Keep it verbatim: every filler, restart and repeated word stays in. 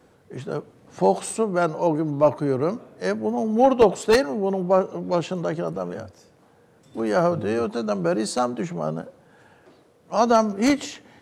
İşte Fox'u ben o gün bakıyorum. E bunun Murdoch değil mi? Bunun başındaki adam ya. Bu Yahudi öteden beri İslam düşmanı. Adam hiç